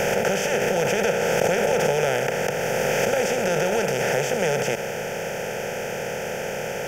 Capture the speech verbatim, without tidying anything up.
可是我觉得回过头来，赖清德的问题还是没有解。